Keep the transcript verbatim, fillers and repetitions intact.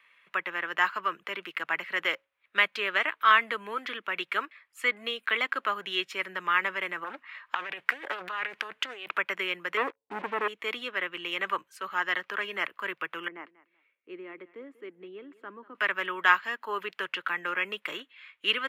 பட்டு வருவதாகவும் தெரிவிக்கப்படுகிறது. மற்றவர் ஆண்டு மூன்றில் படிக்கும் சிட்னி கிழக்கு பகுதியைச் சேர்ந்த மாணவர் எனவும் அவருக்கு எவ்வாறு தொற்று ஏற்பட்டது என்பது இதுவரை தெரிய வரவில்லை எனவும் சுகாதாரத்துறையினர் குறிப்பிட்டுள்ளனர். இதையடுத்து சிட்னியில் சமூக பரவலூடாக கோவிட் தொற்று கண்டோர் எண்ணிக்கை இருபத்தி